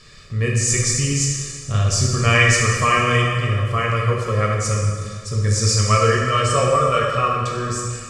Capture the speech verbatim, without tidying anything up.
mid sixties, uh, super nice. We're finally, you know, finally hopefully having some some consistent weather. Even though I saw one of the commenters